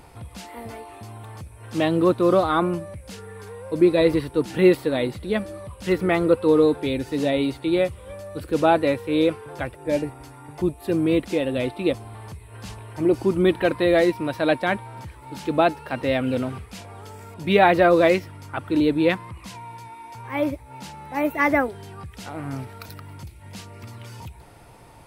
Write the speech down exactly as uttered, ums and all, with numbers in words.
Mango तोड़ो आम, वो भी गाइस जैसे तो फ्रेश गाइस, ठीक है, फ्रेश मैंगो तोड़ो पेड़ से गाइस, ठीक है। उसके बाद ऐसे काट कर खुद से मेड कर गाइस, ठीक है, हम लोग खुद मेड करते हैं गाइस मसाला चाट, उसके बाद खाते हैं हम दोनों। भी आ जाओ गाइस, आपके लिए भी है गाइस, आ जाओ।